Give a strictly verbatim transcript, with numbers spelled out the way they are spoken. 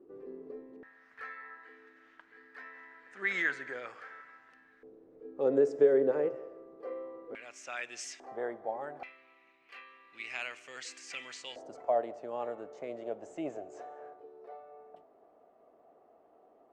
Three years ago, on this very night, right outside this very barn, we had our first summer solstice party to honor the changing of the seasons.